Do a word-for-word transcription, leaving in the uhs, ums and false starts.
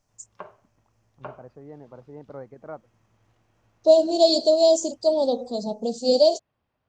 Me parece bien, me parece bien, pero ¿de qué trata? Pues mira, yo te voy a decir como dos cosas. ¿Prefieres